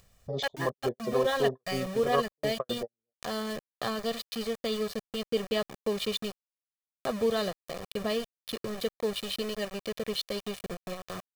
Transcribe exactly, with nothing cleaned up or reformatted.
बुरा लगता है बुरा लगता है कि आ, अगर चीज़ें सही हो सकती हैं फिर भी आप कोशिश नहीं, अब बुरा लगता है कि भाई जब कोशिश ही नहीं कर रहे थे तो रिश्ता ही क्यों शुरू किया था।